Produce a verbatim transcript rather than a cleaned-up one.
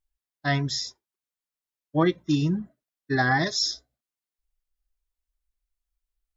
times fourteen plus